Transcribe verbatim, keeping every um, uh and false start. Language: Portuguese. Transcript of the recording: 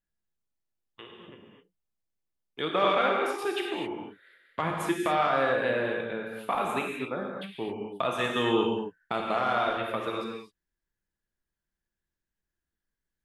Uhum. E o da hora é você, tipo, participar é, é, é, fazendo, né? Tipo, fazendo a nave, fazendo as